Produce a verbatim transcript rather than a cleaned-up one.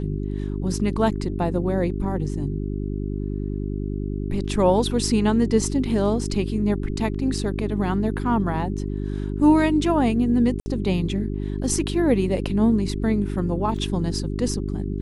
was neglected by the wary partisan. Patrols were seen on the distant hills taking their protecting circuit around their comrades, who were enjoying, in the midst of danger, a security that can only spring from the watchfulness of discipline